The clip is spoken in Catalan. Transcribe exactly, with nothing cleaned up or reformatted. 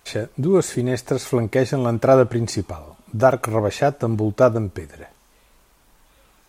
Dues finestres flanquegen l'entrada principal, d'arc rebaixat envoltada amb pedra.